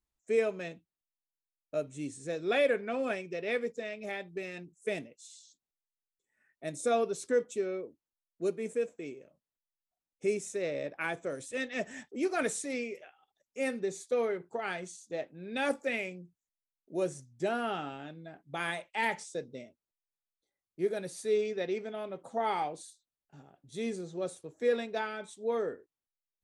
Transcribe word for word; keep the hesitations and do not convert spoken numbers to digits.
fulfillment of Jesus. And later, knowing that everything had been finished, and so the scripture would be fulfilled, he said, I thirst. And, and you're going to see in the story of Christ that nothing was done by accident. You're going to see that even on the cross, uh, Jesus was fulfilling God's word.